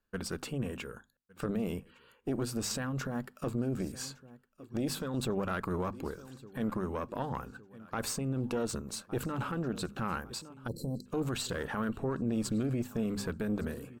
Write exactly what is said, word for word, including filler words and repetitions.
but as a teenager. For me, it was the soundtrack of movies. These films are what I grew up with and grew up on. I've seen them dozens, if not hundreds of times. I can't overstate how important these movie themes have been to me.